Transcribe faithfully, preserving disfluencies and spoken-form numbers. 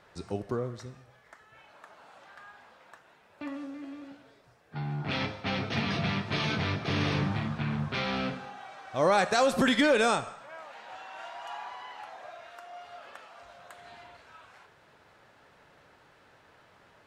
Is it Oprah or something? All right, that was pretty good, huh?